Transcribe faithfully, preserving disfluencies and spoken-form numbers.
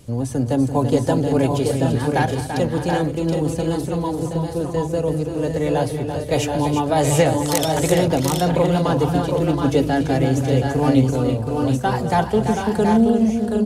Nu suntem cochetăm cu recesiunea, dar cel puțin în primul semestru am avut un plus de zero virgulă trei la sută, ca și cum am avea zero. Adică nu uităm, avem problema deficitului bugetar care este cronică, dar totuși încă nu